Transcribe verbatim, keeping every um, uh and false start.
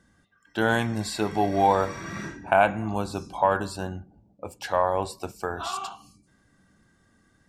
During the Civil War, Hatton was a partisan of Charles the First.